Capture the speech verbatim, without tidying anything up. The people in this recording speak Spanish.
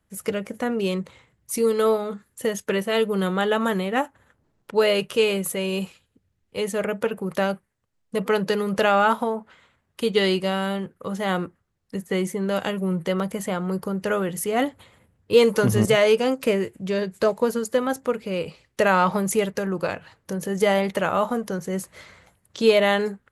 Pues creo que también si uno se expresa de alguna mala manera, puede que ese, eso repercuta de pronto en un trabajo que yo diga, o sea, esté diciendo algún tema que sea muy controversial y entonces Ujú. ya digan que yo toco esos temas porque trabajo en cierto lugar. Entonces ya del trabajo, entonces quieran